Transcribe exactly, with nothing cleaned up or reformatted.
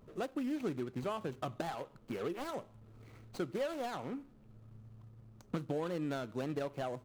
like we usually do with these authors, about Gary Allen. So Gary Allen was born in uh, Glendale, California.